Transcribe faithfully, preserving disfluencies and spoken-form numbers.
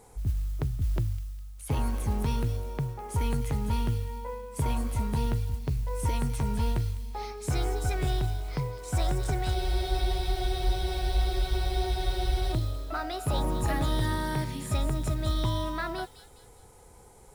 Sing to me, sing to me, sing to me, sing to me, sing to me, sing to me. Mommy, sing to me, sing to me, mommy.